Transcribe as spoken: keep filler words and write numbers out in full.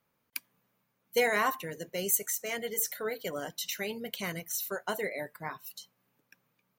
Thereafter the base expanded its curricula to train mechanics for other aircraft.